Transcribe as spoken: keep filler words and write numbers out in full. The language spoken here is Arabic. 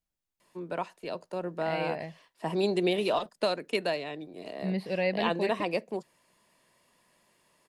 براحتي أكتر، ب أيوه، أيوه. فاهمين دماغي أكتر كده يعني، مش قريّبة عندنا لاخواتِك؟ حاجات مش